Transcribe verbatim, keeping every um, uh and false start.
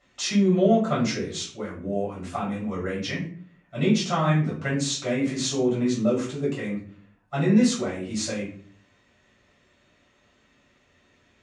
Two more countries where war and famine were raging, and each time the prince gave his sword and his loaf to the king, and in this way he saved